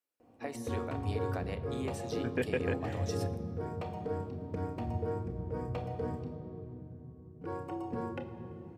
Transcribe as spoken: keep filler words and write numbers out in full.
排出量が見える化で イーエスジー 経営を後押しする。